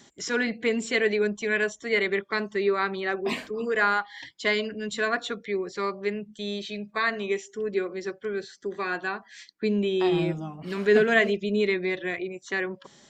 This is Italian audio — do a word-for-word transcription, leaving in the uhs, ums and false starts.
solo il pensiero di continuare a studiare, per quanto io ami la cultura, cioè in- non ce la faccio più. So venticinque anni che studio, mi sono proprio stufata, Eh, quindi lo so. non vedo l'ora di finire per iniziare un po'.